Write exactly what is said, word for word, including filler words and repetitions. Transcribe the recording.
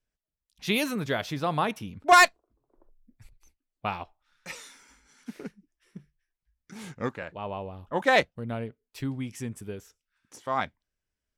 She is in the draft. She's on my team. What? Wow. Okay. Wow, wow, wow. Okay. We're not even two weeks into this. It's fine.